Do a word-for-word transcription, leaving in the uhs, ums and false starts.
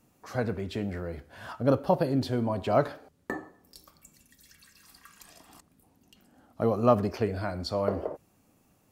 Incredibly gingery. I'm going to pop it into my jug. I've got lovely clean hands, so I'm